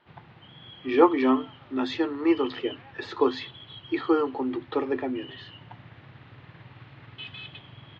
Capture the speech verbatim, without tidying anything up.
Jock John nació en Midlothian, Escocia, hijo de un conductor de camiones.